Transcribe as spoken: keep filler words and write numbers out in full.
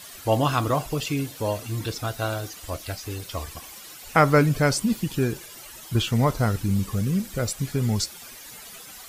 با ما همراه باشید با این قسمت از پادکست چهارگاه. اولین تصنیفی که به شما تقدیم می‌کنیم تصنیف مست